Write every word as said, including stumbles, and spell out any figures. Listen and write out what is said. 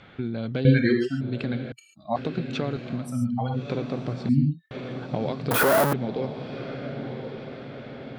الباقي اللي كانت اعتقد اتشهرت مثلا من حوالي تلاتة اربعة سنين او اكتر شويه قبل موضوع